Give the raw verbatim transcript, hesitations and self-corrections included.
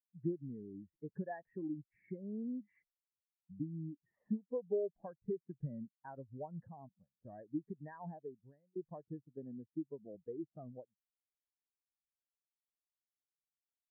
good news. It could actually change the Super Bowl participant out of one conference, all right? We could now have a brand new participant in the Super Bowl based on what